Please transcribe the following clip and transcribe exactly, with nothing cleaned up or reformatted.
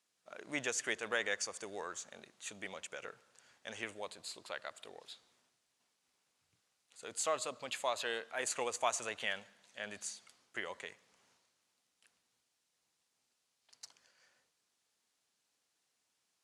Uh, we just create a regex of the words, and it should be much better. And here's what it looks like afterwards. So it starts up much faster. I scroll as fast as I can, and it's pretty okay.